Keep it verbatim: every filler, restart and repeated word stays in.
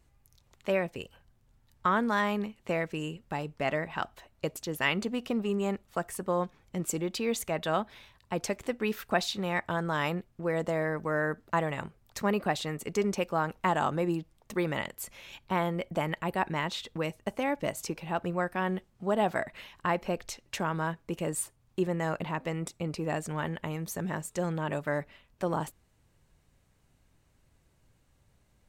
Therapy. Online therapy by BetterHelp. It's designed to be convenient, flexible, and suited to your schedule. I took the brief questionnaire online where there were, I don't know, twenty questions. It didn't take long at all, maybe three minutes. And then I got matched with a therapist who could help me work on whatever. I picked trauma because even though it happened in two thousand one, I am somehow still not over the loss.